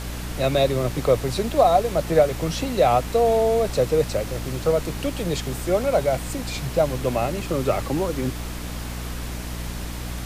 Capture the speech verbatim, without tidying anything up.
e a me arriva una piccola percentuale, materiale consigliato, eccetera eccetera. Quindi trovate tutto in descrizione, ragazzi. Ci sentiamo domani. Sono Giacomo.